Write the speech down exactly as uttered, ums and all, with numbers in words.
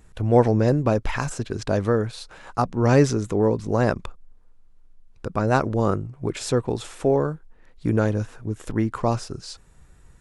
To mortal men by passages diverse uprises the world's lamp, but by that one which circles four uniteth with three crosses.